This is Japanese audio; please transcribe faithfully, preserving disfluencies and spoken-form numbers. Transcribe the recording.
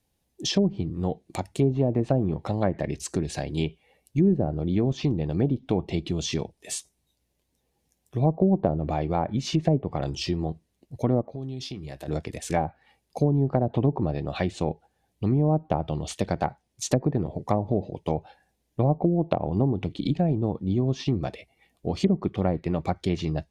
商品のパッケージやデザインを考えたり作る際に、ユーザーの利用心理のメリットを提供しようです。ロハコウォーターの場合は イーシー サイトからの注文、これは購入シーンにあたるわけですが、購入から届くまでの配送、飲み終わった後の捨て方、自宅での保管方法と、ロハコウォーターを飲むとき以外の利用シーンまでを広く捉えてのパッケージになって